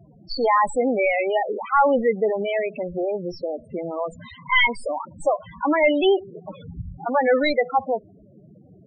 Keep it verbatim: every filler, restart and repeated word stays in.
she asked in there, how is it that Americans behave this way at funerals, and so on. So I'm going to leave, I'm going to read a couple of